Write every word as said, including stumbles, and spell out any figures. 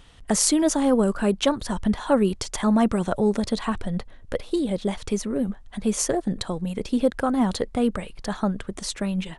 As soon as I awoke, I jumped up and hurried to tell my brother all that had happened, but he had left his room, and his servant told me that he had gone out at daybreak to hunt with the stranger.